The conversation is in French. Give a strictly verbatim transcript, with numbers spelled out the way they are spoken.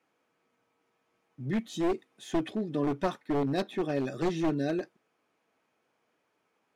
Buthiers se trouve dans le parc naturel régional